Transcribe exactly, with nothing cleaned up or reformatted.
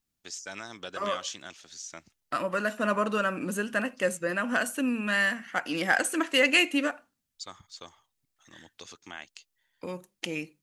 في السنة بدل مية اه. وعشرين ألف في السنة. ما بقول لك، فانا برضو انا ما زلت انا الكسبانه، وهقسم آه، ح- يعني هقسم احتياجاتي بقى. صح صح، أنا متفق معاك. اوكي.